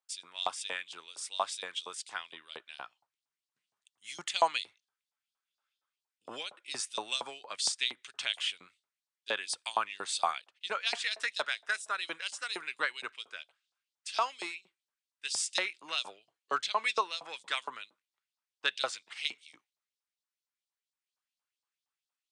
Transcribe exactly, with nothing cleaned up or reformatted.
in Los Angeles, Los Angeles County right now. You tell me, what is the level of state protection that is on your side? You know, actually, I take that back. That's not even that's not even a great way to put that. Tell me the state level, or tell me the level of government that doesn't hate you.